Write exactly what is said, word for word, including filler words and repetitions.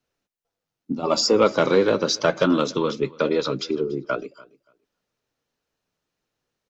De la seva carrera destaquen les dues victòries al Giro d'Itàlia.